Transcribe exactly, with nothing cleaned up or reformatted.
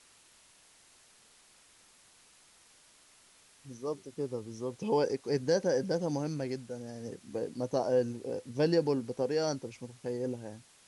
بالظبط كده، بالظبط. هو الداتا الداتا مهمة جدا يعني، ب- متع... valuable بطريقة انت مش متخيلها يعني.